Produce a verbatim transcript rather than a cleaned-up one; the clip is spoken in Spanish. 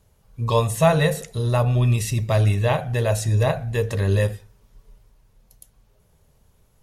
González la municipalidad de la ciudad de Trelew.